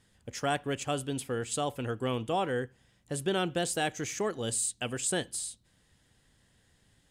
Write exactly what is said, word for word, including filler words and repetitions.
Attract rich husbands for herself and her grown daughter has been on Best Actress shortlists ever since.